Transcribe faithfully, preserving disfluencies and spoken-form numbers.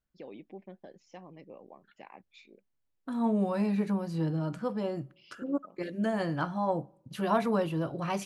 有一部分很像那个王佳芝。啊，我也是这么觉得，特别特是的，别嫩，然后主要是我也觉得我还